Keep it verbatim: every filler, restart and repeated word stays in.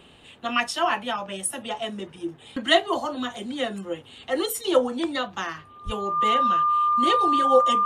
na makyerɛ wade a obeye sabia emmebiem bra bi wo honoma ani emre eno si ye wonyanya ba ye wo bema na emum ye wo